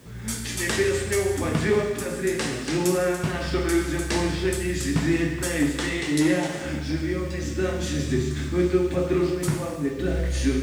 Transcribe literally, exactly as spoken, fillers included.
Небесный упадет на зрение, желаю нашим людям больше не сидеть на измене. Я живем не сдамся здесь, в этом подружной главной так все.